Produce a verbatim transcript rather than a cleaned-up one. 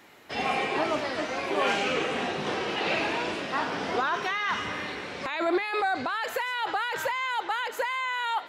Walk out. Hey, remember, box out, box out, box out.